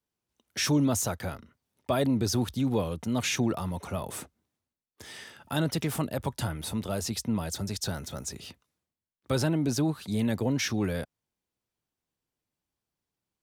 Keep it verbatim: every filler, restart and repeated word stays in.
Schulmassaker. Biden besucht U-World nach Schulamoklauf. Ein Artikel von Epoch Times vom dreißigsten Mai zweitausendzweiundzwanzig. Bei seinem Besuch jener Grundschule